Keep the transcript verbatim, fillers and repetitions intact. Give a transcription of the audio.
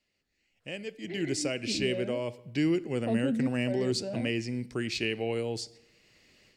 And if you do decide to shave yeah. it off, do it with American Ramblers Amazing Pre-Shave Oils.